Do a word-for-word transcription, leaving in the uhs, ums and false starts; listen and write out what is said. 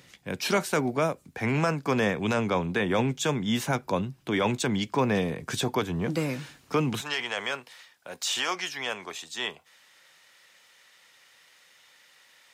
추락사고가 백만 건의 운항 가운데 영 점 이사 건 또 영 점 이 건에 그쳤거든요. 네. 그건 무슨 얘기냐면 지역이 중요한 것이지